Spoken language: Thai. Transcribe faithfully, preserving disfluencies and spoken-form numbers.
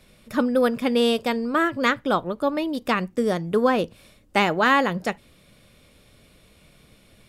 คำนวณคะเนกันมากนักหรอกแล้วก็ไม่มีการเตือนด้วยแต่ว่าหลังจาก